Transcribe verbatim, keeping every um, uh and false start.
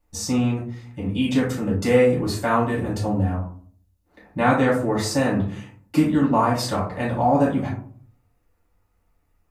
seen in Egypt from the day it was founded until now. Now therefore send, get your livestock and all that you have